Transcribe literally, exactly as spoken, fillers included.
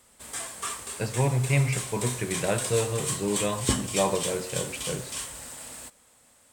Es wurden chemische Produkte wie Salzsäure, Soda und Blaubeersalz hergestellt.